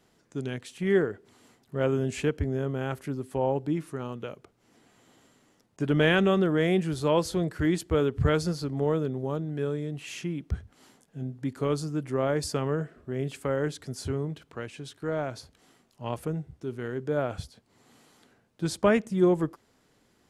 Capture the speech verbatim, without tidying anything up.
the next year, rather than shipping them after the fall beef roundup. The demand on the range was also increased by the presence of more than one million sheep, and because of the dry summer, range fires consumed precious grass, often the very best. Despite the over